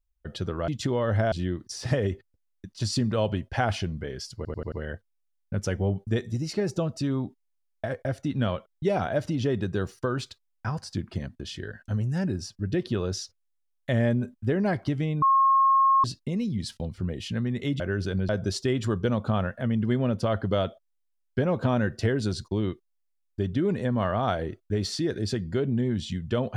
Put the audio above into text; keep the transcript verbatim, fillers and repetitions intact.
to the right. G two R has, you say, it just seemed to all be passion based. Where, where it's like, well, they, these guys don't do F D. No, yeah, F D J did their first altitude camp this year. I mean, that is ridiculous, and they're not giving any useful information. I mean, age riders and at the stage where Ben O'Connor. I mean, do we want to talk about Ben O'Connor tears his glute? They do an M R I. They see it. They say, good news, you don't